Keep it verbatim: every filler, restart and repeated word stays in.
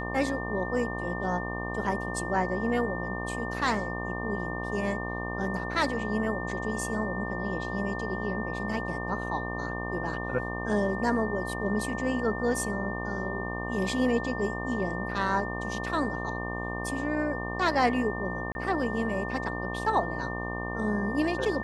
但是我会觉得就还挺奇怪的，因为我们去看一部影片，呃，哪怕就是因为我们是追星，我们可能也是因为这个艺人本身他演得好嘛，对吧？呃，那么我我们去追一个歌星，呃，也是因为这个艺人他就是唱得好。其实大概率我们不太会因为他长得漂亮，嗯，因为这个